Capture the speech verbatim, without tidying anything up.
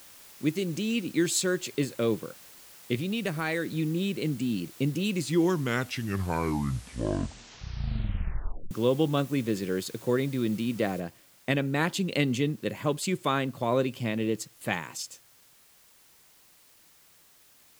With Indeed, your search is over. If you need to hire, you need Indeed. Indeed is your matching and hiring platform. Global monthly visitors, according to Indeed data, and a matching engine that helps you find quality candidates fast.